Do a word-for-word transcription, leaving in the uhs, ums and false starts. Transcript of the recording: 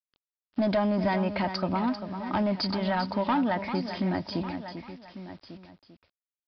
Mais dans les années quatre-vingts, on était déjà au courant de la crise climatique.